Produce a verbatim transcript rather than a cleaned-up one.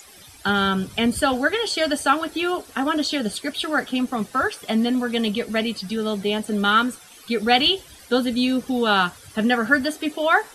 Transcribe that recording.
Um, and so we're going to share the song with you. I want to share the scripture where it came from first, and then we're going to get ready to do a little dance. And moms, get ready. Those of you who uh, have never heard this before,